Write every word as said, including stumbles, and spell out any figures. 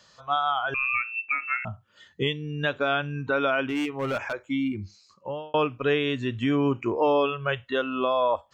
Innaka antal alimul hakim. All praise is due to Almighty Allah,